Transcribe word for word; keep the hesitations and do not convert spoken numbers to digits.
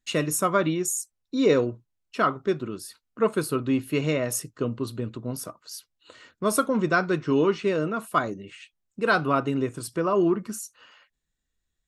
Shelly Savariz e eu, Thiago Pedruzzi, professor do I F R S Campus Bento Gonçalves. Nossa convidada de hoje é Ana Feidrich, graduada em Letras pela U R G S,